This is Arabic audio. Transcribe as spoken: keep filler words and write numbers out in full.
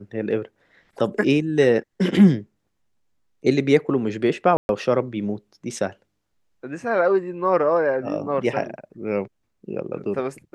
هي الإبرة. طب ايه اللي ايه اللي بياكل ومش بيشبع ولو شرب بيموت؟ دي سهلة. دي سهلة أوي، دي النار. اه يعني دي اه النار دي سهلة. حقيقة. يلا يلا طب دورك. است-